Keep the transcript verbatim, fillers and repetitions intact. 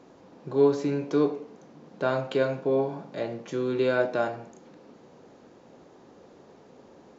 Goh Sin Tub Tan Kian Por and Julia Tan